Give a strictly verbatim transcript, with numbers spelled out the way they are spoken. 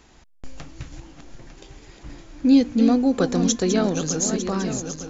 нет не могу потому что я уже засыпаю